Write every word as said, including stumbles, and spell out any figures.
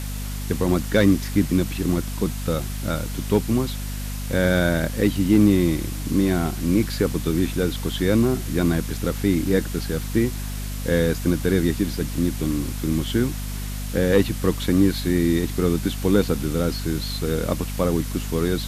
και πραγματικά ενισχύει την επιχειρηματικότητα ε, του τόπου μας. Ε, έχει γίνει μια νήξη από το δύο χιλιάδες είκοσι ένα για να επιστραφεί η έκταση αυτή ε, στην εταιρεία διαχείρισης ακινήτων του Δημοσίου. Ε, έχει προξενήσει, έχει περιοδοτήσει πολλές αντιδράσεις ε, από τους παραγωγικούς φορείς,